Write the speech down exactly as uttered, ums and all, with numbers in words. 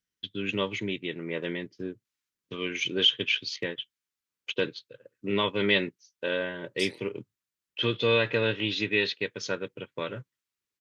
dos novos mídias, nomeadamente dos- das redes sociais. Portanto, eh, novamente, eh, a Sim. infra- to- toda aquela rigidez que é passada para fora